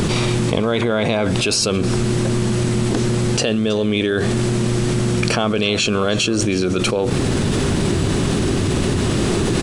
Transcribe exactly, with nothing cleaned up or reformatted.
And right here I have just some ten millimeter combination wrenches. These are the twelve